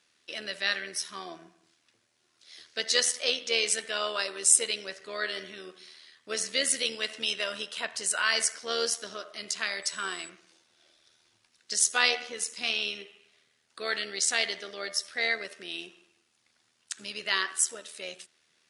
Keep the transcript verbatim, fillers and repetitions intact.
in the veterans' home. But just eight days ago, I was sitting with Gordon, who was visiting with me, though he kept his eyes closed the entire time. Despite his pain, Gordon recited the Lord's Prayer with me. Maybe that's what faith